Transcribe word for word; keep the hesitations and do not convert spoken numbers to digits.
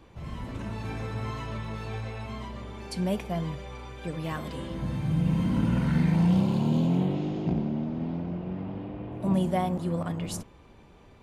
to make them your reality. Only then you will understand.